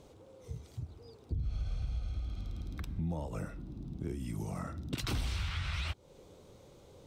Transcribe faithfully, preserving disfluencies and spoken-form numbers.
Mahler, there you are.